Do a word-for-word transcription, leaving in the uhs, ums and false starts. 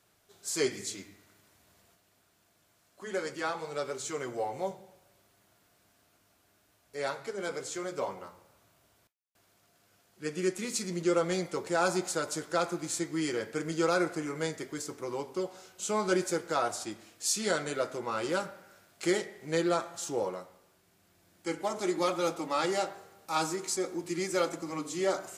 sedici. Qui la vediamo nella versione uomo e anche nella versione donna. Le direttrici di miglioramento che ASICS ha cercato di seguire per migliorare ulteriormente questo prodotto sono da ricercarsi sia nella tomaia che nella suola. Per quanto riguarda la tomaia, ASICS utilizza la tecnologia